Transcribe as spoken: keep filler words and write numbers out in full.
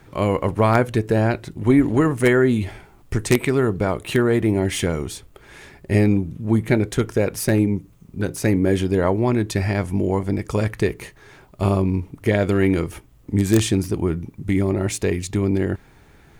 uh, arrived at that. We, we're very particular about curating our shows, and we kind of took that same that same measure there. I wanted to have more of an eclectic um, gathering of musicians that would be on our stage doing their